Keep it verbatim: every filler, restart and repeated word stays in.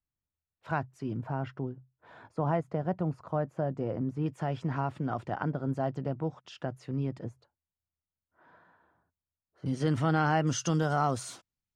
fragt sie im Fahrstuhl. So heißt der Rettungskreuzer, der im Seezeichenhafen auf der anderen Seite der Bucht stationiert ist. »Sie sind vor einer halben Stunde raus«,